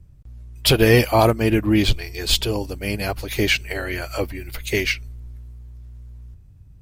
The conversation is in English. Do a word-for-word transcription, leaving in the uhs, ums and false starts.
Today, automated reasoning is still the main application area of unification.